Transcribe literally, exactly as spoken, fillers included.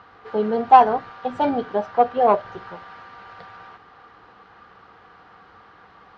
Fue inventado es el microscopio óptico.